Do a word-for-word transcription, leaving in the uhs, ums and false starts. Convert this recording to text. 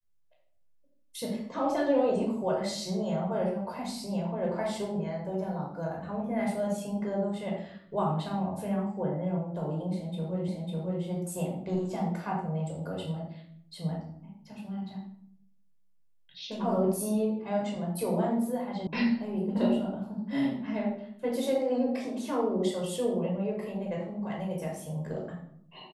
是他们像这种已经火了十年，或者说快十年或者快十五年的都叫老歌了。他们现在说的新歌都是网上非常火的那种抖音神曲或者神曲，或者是剪 B 站 cut 的那种歌，什么什么，哎，叫什么来着？跳是吗？楼机，还有什么九万字，还是还有一个叫什么，还有不就是那个又可以跳舞手势舞，然后又可以那个，他们管那个叫新歌嘛。